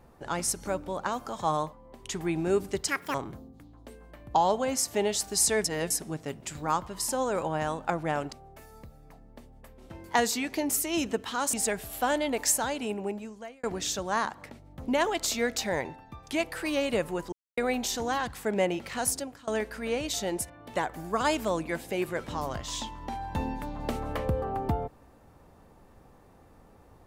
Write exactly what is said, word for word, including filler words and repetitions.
isopropyl alcohol to remove the film. Always finish the service with a drop of solar oil around. As you can see, the pastas are fun and exciting when you layer with shellac. Now it's your turn. Get creative with layering shellac for many custom color creations that rival your favorite polish.